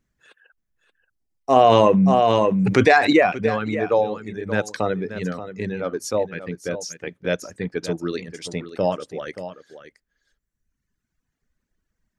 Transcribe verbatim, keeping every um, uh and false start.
Um, um, but that, yeah, but no, I mean, yeah, it all, I mean, and that's kind of, you know, in and of itself, I think that's, that's, I think that's a really interesting thought of like,